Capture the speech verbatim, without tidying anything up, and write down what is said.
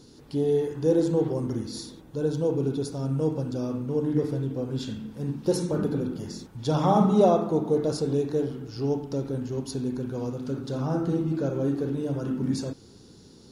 कि there is no boundaries, there is no Balochistan, no Punjab, no need of any permission in this particular case. जहाँ भी आपको कोयटा से लेकर जोब तक, जोब से लेकर गवादर तक, जहाँ कहीं भी कार्रवाई करनी है हमारी पुलिस